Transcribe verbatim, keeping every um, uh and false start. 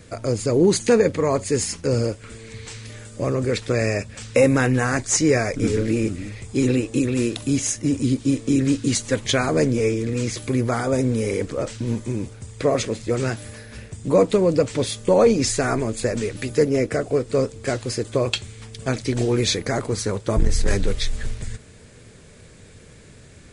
zaustave proces uh, onoga što je emanacija ili, ili, ili, is, i, i, ili istrčavanje ili isplivavanje prošlosti. Ona gotovo da postoji sama od sebe. Pitanje je kako, to, kako se to artikuliše, kako se o tome svedoči.